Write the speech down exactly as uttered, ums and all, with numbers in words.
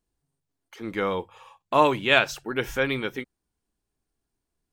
can go, oh yes, we're defending the thing